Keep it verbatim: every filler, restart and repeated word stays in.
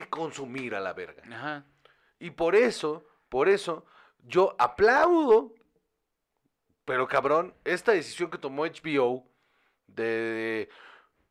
consumir a la verga. Ajá. Y por eso, por eso, yo aplaudo, pero cabrón, esta decisión que tomó H B O de...